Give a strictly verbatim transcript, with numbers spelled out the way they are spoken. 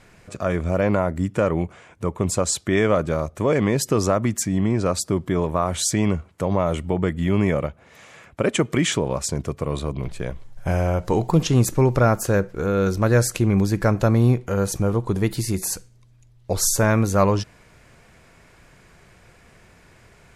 aj v hre na gitaru, dokonca spievať a tvoje miesto za bicími zastúpil váš syn Tomáš Bobek junior. Prečo prišlo vlastne toto rozhodnutie? Po ukončení spolupráce s maďarskými muzikantami sme v roku dvetisícosem založili